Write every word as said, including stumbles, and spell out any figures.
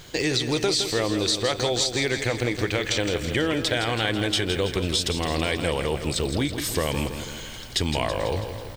is with us from the Spreckles Theater Company production of Urinetown. I mentioned it opens tomorrow night. No, it opens a week from tomorrow.